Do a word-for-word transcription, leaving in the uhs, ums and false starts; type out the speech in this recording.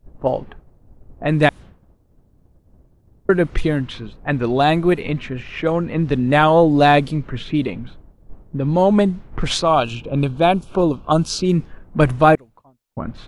fault, and that appearances and the languid interest shown in the now lagging proceedings, the moment presaged an event full of unseen but vital consequence.